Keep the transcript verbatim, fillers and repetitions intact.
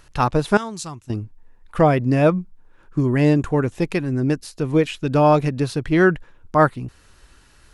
"Top has found something," cried Neb, who ran toward a thicket in the midst of which the dog had disappeared, barking.